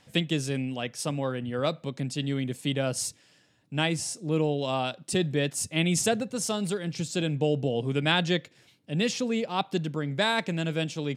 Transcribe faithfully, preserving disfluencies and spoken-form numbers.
I think is in like somewhere in Europe, but continuing to feed us nice little uh, tidbits. And he said that the Suns are interested in Bol Bol, who the Magic initially opted to bring back and then eventually